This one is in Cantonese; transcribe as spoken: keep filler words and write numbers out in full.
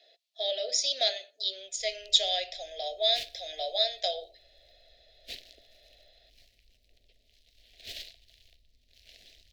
何老師問，現正在銅鑼灣銅鑼灣道。